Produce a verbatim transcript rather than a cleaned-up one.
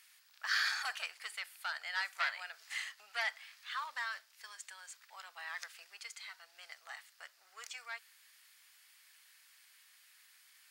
Okay, because they're fun, and they're I've funny. read one of them. But how about Phyllis Dilla's autobiography? We just have a minute left, but would you write...